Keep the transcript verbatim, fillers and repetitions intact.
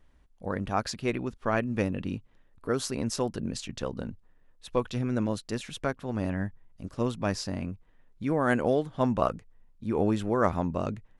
or intoxicated with pride and vanity, grossly insulted Mister Tilden, spoke to him in the most disrespectful manner, and closed by saying, "You are an old humbug. You always were a humbug,